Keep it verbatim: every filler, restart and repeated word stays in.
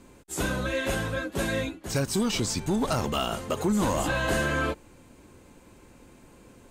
צעצוע של סיפור ארבע, בקולנוע.